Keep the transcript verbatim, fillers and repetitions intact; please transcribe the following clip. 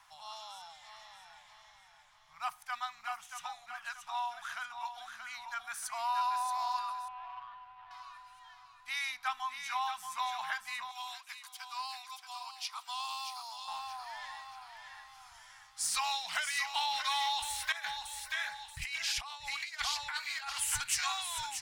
رفتم اندر صومعه داخل به امید وصال، دیدم آنجا زاهدی با اقتدار و با کمال، ظاهری آراسته پیشانیش اندر سجود